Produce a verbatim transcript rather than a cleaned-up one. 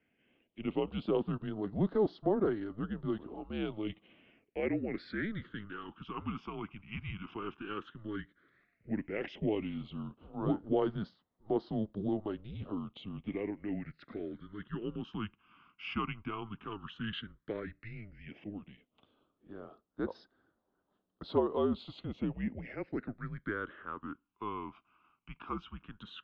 And if I'm just out there being like, look how smart I am, they're going to be like, oh man, like, I don't want to say anything now because I'm going to sound like an idiot if I have to ask him, like, what a back squat is or right. wh- why this muscle below my knee hurts or that I don't know what it's called. And, like, you're almost, like, shutting down the conversation by being the authority. Yeah, that's... So I was just going to say, we, we have, like, a really bad habit of, because we can describe